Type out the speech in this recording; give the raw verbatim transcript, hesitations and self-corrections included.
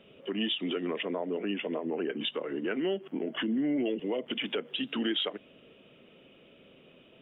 Police nous a vu la gendarmerie, la gendarmerie a disparu également. Donc nous, on voit petit à petit tous les services